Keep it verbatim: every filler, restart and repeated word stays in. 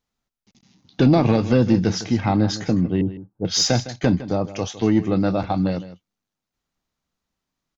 Dyna ryfedd i ddysgu hanes Cymru i'r set gyntaf dros ddwy flynedd a hanner.